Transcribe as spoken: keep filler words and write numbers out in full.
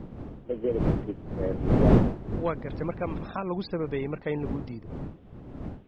waa gartay marka maxaa lagu sababeeyay marka in lagu diido